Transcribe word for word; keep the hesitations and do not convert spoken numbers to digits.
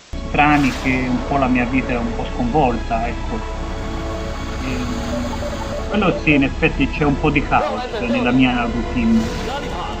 strani che un po' la mia vita è un po' sconvolta, ecco. E quello sì, in effetti c'è un po' di caos nella mia routine.